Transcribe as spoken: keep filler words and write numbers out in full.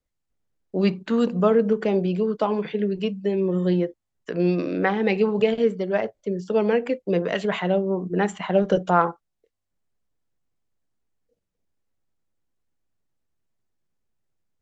والتوت برضو كان بيجيبوا طعمه حلو جدا من الغيط. م- مهما اجيبه جاهز دلوقتي من السوبر ماركت ما بيبقاش بحلاوه بنفس حلاوة الطعم.